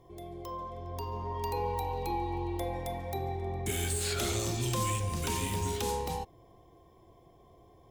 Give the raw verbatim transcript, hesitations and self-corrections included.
It's Halloween, baby.